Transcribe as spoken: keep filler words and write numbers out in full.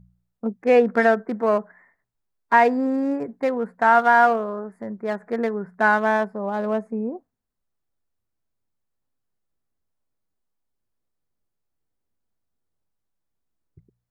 Ok, pero tipo, ¿ahí te gustaba o sentías que le gustabas o algo así?